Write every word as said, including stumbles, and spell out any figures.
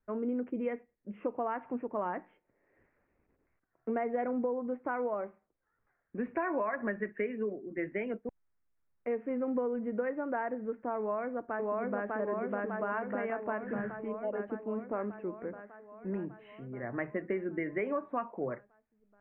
O menino queria de chocolate com chocolate, mas era um bolo do Star Wars. Do Star Wars? Mas você fez o, o desenho? Tu... Eu fiz um bolo de dois andares do Star Wars, a parte Wars, de baixo era de Chewbacca e a parte de cima era tipo um Stormtrooper. Mentira, mas você fez o desenho ou só a cor?